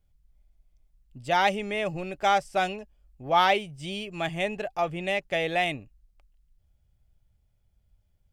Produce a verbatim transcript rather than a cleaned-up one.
जाहिमे हुनका सङ्ग वाइ. जी. महेन्द्र अभिनय कयलनि।